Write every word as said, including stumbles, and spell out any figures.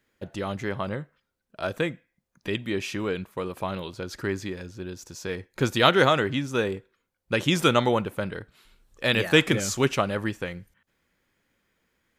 DeAndre Hunter, I think they'd be a shoo-in for the finals, as crazy as it is to say. Because DeAndre Hunter, he's the like he's the number one defender. And if yeah, they can yeah. switch on everything,